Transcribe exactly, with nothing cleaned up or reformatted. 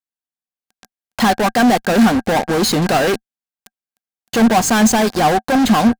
泰國今日舉行國會選舉。中國山西有工廠